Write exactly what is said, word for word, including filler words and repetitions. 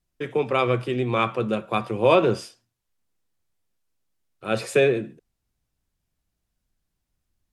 Você comprava aquele mapa da quatro rodas, acho que você.